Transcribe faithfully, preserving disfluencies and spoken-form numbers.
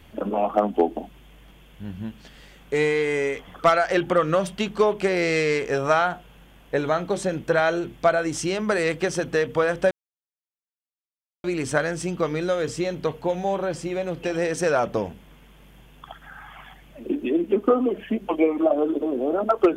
vamos a bajar un poco. Uh-huh. eh, para el pronóstico que da el Banco Central para diciembre es que se te puede estabilizar en cinco mil novecientos. ¿Cómo reciben ustedes ese dato? Yo, yo creo que sí, porque la, era una